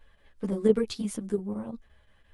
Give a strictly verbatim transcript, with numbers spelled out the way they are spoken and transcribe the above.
for the liberties of the world,